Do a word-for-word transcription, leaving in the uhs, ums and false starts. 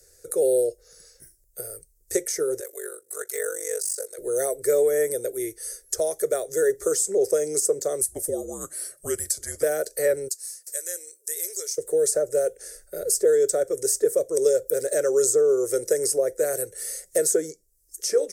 Uh, picture that we're gregarious and that we're outgoing and that we talk about very personal things sometimes before we're ready to do that. And and then the English, of course, have that uh, stereotype of the stiff upper lip and, and a reserve and things like that. And and so children